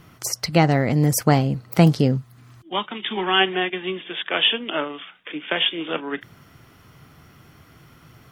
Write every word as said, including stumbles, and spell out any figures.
together in this way. Thank you. Welcome to Orion Magazine's discussion of Confessions of a